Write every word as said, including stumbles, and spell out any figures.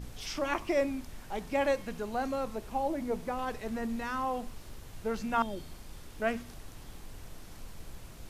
tracking. I get it, the dilemma of the calling of God, and then now there's now, right?